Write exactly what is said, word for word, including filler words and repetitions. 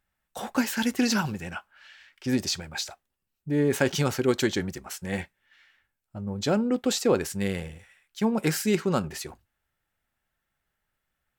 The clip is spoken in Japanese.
公開されてるじゃんみたいな気づいてしまいました。で、最近はそれをちょいちょい見てますね。あの、ジャンルとしてはですね、基本は エスエフ なんですよ。